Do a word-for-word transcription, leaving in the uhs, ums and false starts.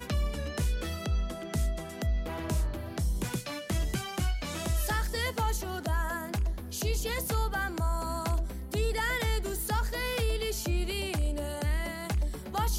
سخت پا شدن شیشه صبح ما دیدن دوستا خیلی شیرینه.